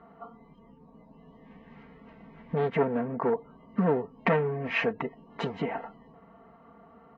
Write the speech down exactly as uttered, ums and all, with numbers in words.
你就能够入真实的境界了。